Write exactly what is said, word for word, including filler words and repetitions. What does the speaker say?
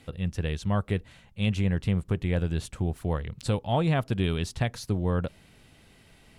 in today's market. Angie and her team have put together this tool for you. So all you have to do is text the word